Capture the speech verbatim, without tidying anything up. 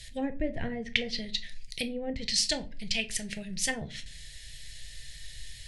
Swartboy's eyes glittered, and he wanted to stop and take some for himself.